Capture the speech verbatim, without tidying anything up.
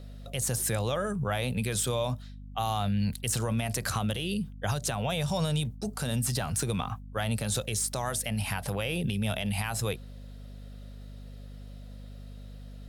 it's a thriller, right? 你可以说Um, it's a romantic comedy. 然后讲完以后呢，你不可能只讲这个嘛 right? 你可能说 It stars Anne Hathaway. 里面有 Anne Hathaway.